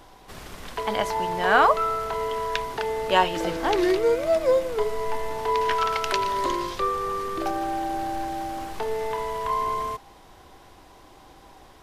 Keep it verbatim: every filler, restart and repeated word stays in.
And as we know, yeah, he's doing.